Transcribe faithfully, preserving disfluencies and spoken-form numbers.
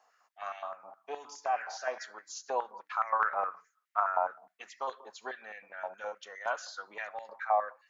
um, build static sites with still the power of uh, it's built. It's written in uh, Node.js, so we have all the power